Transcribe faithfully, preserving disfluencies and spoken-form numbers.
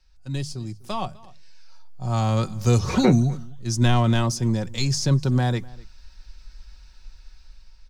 initially thought. Uh, the W H O is now announcing that asymptomatic